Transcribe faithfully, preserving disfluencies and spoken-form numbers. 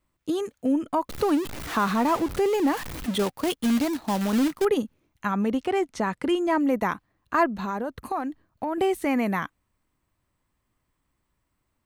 ᱤᱧ ᱩᱱ ᱚᱠᱛᱚᱧ ᱦᱟᱦᱟᱲᱟᱜ ᱩᱛᱟᱹᱨ ᱞᱮᱱᱟ ᱡᱚᱠᱷᱮᱡ ᱤᱧᱨᱮᱱ ᱦᱚᱢᱚᱱᱤᱧ ᱠᱩᱲᱤ ᱟᱢᱮᱨᱤᱠᱟ ᱨᱮ ᱪᱟᱹᱠᱨᱤᱭ ᱧᱟᱢ ᱞᱮᱫᱟ ᱟᱨ ᱵᱷᱟᱨᱚᱛ ᱠᱷᱚᱱ ᱚᱸᱰᱮᱭ ᱥᱮᱱ ᱮᱱᱟ ᱾